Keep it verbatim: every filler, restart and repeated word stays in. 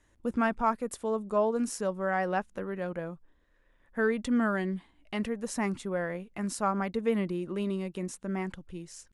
With my pockets full of gold and silver, I left the ridotto, hurried to Murin, entered the sanctuary, and saw my divinity leaning against the mantelpiece.